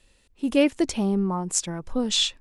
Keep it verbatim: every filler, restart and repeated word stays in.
He gave the tame monster a push.